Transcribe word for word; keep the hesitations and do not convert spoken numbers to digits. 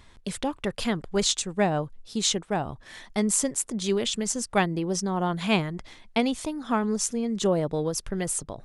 If Doctor Kemp wished to row, he should row, and since the Jewish Missus Grundy was not on hand, anything harmlessly enjoyable was permissible.